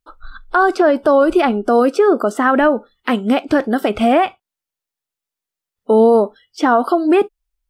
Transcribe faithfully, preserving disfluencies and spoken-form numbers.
Ơ trời tối thì ảnh tối chứ, có sao đâu, ảnh nghệ thuật nó phải thế. Ồ, cháu không biết,